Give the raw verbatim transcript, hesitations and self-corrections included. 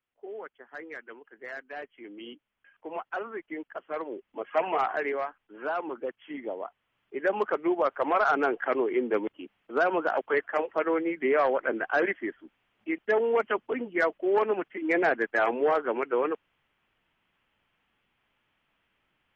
kowace hanya da muka ga ya dace mu yi, kuma arzikin ƙasarmu musamman arewa za mu ga ci gaba. Idan muka duba kamar a nan Kano inda muke, za mu ga akwai kamfanoni da yawa waɗanda an rufe su. Idan wata ƙungiya ko wani mutum yana da damuwa game da wani